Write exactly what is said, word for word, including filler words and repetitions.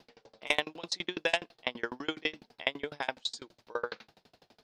And once you do that, and you're rooted, and you have super